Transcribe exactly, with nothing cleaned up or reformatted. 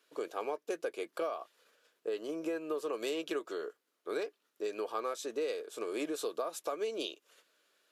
溜まってった結果、えー、人間のその免疫力のね、の話で、そのウイルスを出すために、